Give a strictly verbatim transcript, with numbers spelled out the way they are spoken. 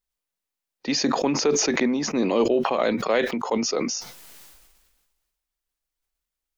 Diese Grundsätze genießen in Europa einen breiten Konsens.